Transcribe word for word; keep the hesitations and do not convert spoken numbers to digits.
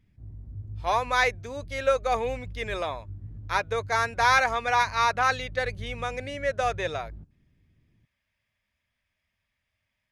हम आइ दू किलो गहूम किनलहुँ आ दोकानदार हमरा आधा लीटर घी मङ्गनीमे दऽ देलक।